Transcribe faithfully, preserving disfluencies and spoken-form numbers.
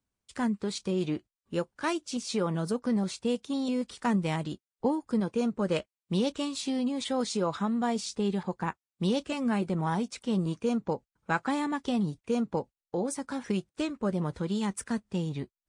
機関としている四日市市を除くの指定金融機関であり、多くの店舗で三重県収入証紙を販売しているほか、三重県外でも愛知県に店舗、和歌山県いち店舗、大阪府いち店舗でも取り扱っている